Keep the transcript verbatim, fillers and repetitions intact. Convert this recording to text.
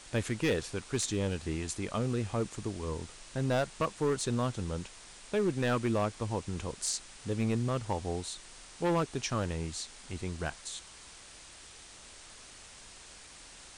They forget that Christianity is the only hope for the world, and that, but for its enlightenment, they would now be like the Hottentots, living in mud hovels, or like the Chinese, eating rats.